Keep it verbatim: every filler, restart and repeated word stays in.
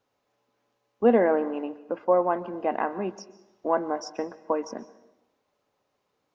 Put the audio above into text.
Literally meaning, before one can get amrit, one must drink poison.